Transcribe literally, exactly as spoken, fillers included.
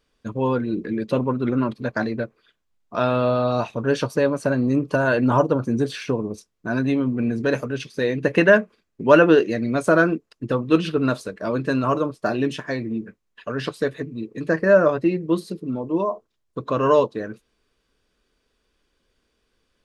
هو ال- الاطار برضو اللي انا قلت لك عليه ده. آه حريه شخصيه مثلا ان انت النهارده ما تنزلش الشغل بس، انا دي بالنسبه لي حريه شخصيه. انت كده ولا ب... يعني مثلا انت ما بتضرش غير نفسك، او انت النهارده ما تتعلمش حاجه جديده. حريه شخصيه في الحته دي، انت كده لو هتيجي تبص في الموضوع في القرارات يعني.